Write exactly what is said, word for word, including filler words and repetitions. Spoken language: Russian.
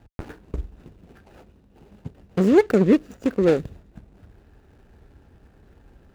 звук как бьется стекло.